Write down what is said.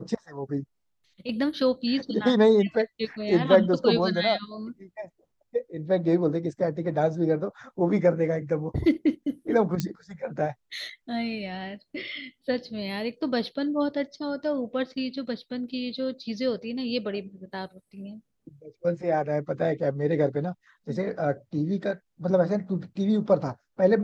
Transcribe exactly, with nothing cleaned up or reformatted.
अच्छे से वो भी। एकदम शो पीस नहीं नहीं, बनाते हैं इनफैक्ट बच्चे को यार, हम इनफैक्ट तो उसको कोई बोल देना, बनाया हो। ठीक है, इनफैक्ट यही बोल दे कि इसका आंटी के डांस भी कर दो, वो भी कर देगा एकदम वो, एकदम खुशी खुशी करता है। अरे यार, सच में यार, एक तो बचपन बहुत अच्छा होता है, ऊपर से ये जो बचपन की ये जो चीजें होती है ना, ये बड़ी मजेदार होती हैं। बचपन से याद है, पता है क्या, मेरे घर पे ना, जैसे टीवी का मतलब ऐसे टीवी ऊपर था पहले,